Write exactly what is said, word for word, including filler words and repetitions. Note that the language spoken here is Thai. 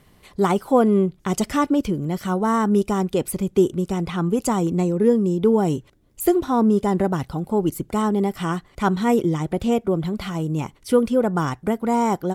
หลายคนอาจจะคาดไม่ถึงนะคะว่ามีการเก็บสถิติมีการทำวิจัยในเรื่องนี้ด้วยซึ่งพอมีการระบาดของโควิด สิบเก้า เนี่ยนะคะทำให้หลายประเทศรวมทั้งไทยเนี่ยช่วงที่ระบาดแรกๆ